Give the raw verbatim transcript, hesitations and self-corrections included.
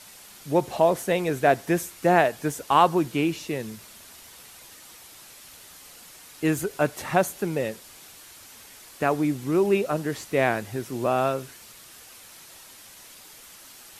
what Paul's saying is that this debt, this obligation, is a testament that we really understand his love